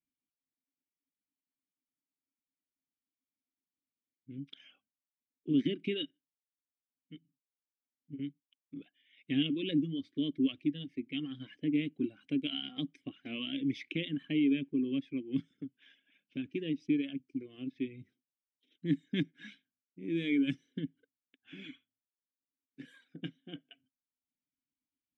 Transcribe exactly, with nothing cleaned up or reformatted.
إمم. وغير كده إمم. اهم. يعني أنا باقول لك دي مواصلات وأكيد أنا في الجامعة هاحتاج آكل، هاحتاج أ أطفح أو مش كائن حي باكل وباشرب و فأكيد هاشتري أكل وما أعرفش إيه. إيه ده يا جدعان؟